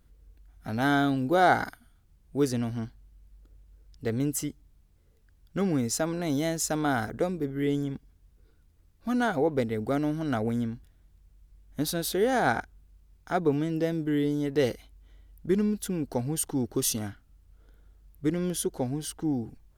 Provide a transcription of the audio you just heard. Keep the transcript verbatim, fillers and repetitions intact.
anaa ngua a wodzi no ho. Dɛm nti, no mu nsɛm no nyɛ nsɛm a dɔm bebree nyim. Hɔn a wɔbɛn agua no ho na wonyim. Nsonsoyɛ a aba mu ndɛn bere nye dɛ, binom tum kɔ ho skuul kosua. Binom nso kɔ ho skuul